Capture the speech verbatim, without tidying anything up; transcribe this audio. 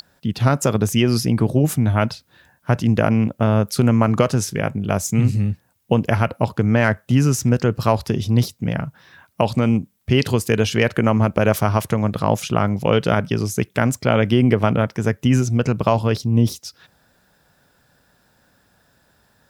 Die Tatsache, dass Jesus ihn gerufen hat, hat ihn dann äh, zu einem Mann Gottes werden lassen. Mhm. Und er hat auch gemerkt, dieses Mittel brauchte ich nicht mehr. Auch einen Petrus, der das Schwert genommen hat bei der Verhaftung und draufschlagen wollte, hat Jesus sich ganz klar dagegen gewandt und hat gesagt, dieses Mittel brauche ich nicht.